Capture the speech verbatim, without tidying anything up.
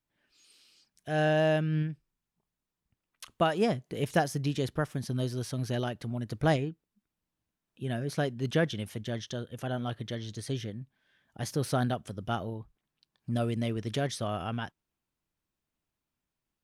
Um, but yeah, if that's the D J's preference and those are the songs they liked and wanted to play, you know, it's like the judging. If a judge does, if I don't like a judge's decision, I still signed up for the battle, knowing they were the judge. So I'm at